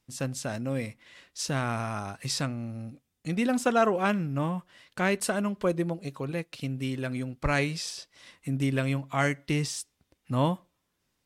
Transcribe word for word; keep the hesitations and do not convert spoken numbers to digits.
minsan sa ano eh, sa isang, hindi lang sa laruan, no? Kahit sa anong pwede mong i-collect, hindi lang yung price, hindi lang yung artist, no?